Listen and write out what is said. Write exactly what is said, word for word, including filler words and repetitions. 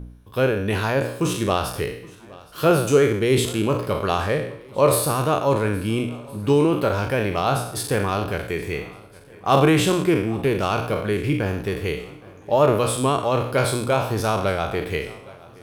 ग़र नहायत खुश लिबास थे। ख़ज़ जो एक बेश कीमत कपड़ा है और सादा और रंगीन दोनों तरह का लिबास इस्तेमाल करते थे। अब रेशम के बूटेदार कपड़े भी पहनते थे और वस्मा और कसम का खिज़ाब लगाते थे।